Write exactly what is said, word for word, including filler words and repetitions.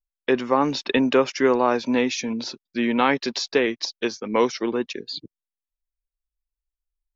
Advanced industrialized nations, the United States is the most religious.